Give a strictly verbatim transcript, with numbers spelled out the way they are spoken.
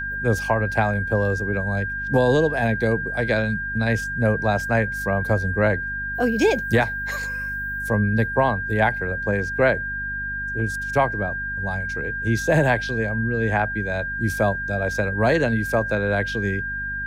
those hard Italian pillows that we don't like. Well, a little anecdote. I got a nice note last night from cousin Greg. Oh, you did? Yeah. From Nick Braun, the actor that plays Greg, who's talked about The Lion Tree. He said, actually, I'm really happy that you felt that I said it right, and you felt that it actually